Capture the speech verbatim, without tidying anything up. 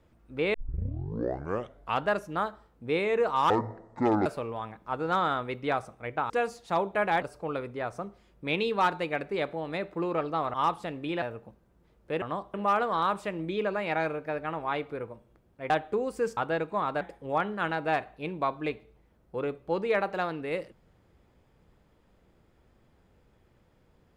வேறு அதர்ஸ்னா வேறு ஆட்கள் சொல்லுவாங்க, அதுதான் வித்தியாசம். ரைட்டா? ஷவுட்டட் அட் உள்ள வித்தியாசம். மெனி வார்த்தைக்கு அடுத்து எப்பவுமே புளூரல் தான் வரும். ஆப்ஷன் பியில் இருக்கும். பெரும்பாலும் ஆப்ஷன் பியில் தான் எரர் இருக்கிறதுக்கான வாய்ப்பு இருக்கும். ரைட்டா? Two sis அதருக்கும் other one another in public. ஒரு பொது இடத்துல வந்து